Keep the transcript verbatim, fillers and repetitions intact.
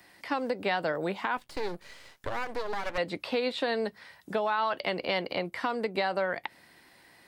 come together. We have to go out and do a lot of education, go out and, and, and come together.